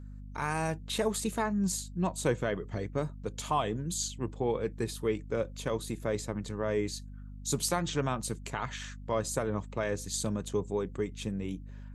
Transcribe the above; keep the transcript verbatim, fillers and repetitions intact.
Uh, Chelsea fans, not so favourite paper. The Times reported this week that Chelsea face having to raise substantial amounts of cash by selling off players this summer to avoid breaching the